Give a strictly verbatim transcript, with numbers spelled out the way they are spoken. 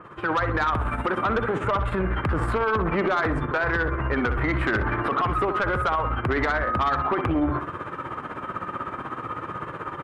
right now, but it's under construction to serve you guys better in the future. So come still check us out. We got our quick move.